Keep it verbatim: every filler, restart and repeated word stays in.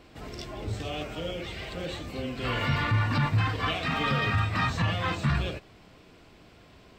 Side judge, Chris Brindle. The back judge, Silas Fifth.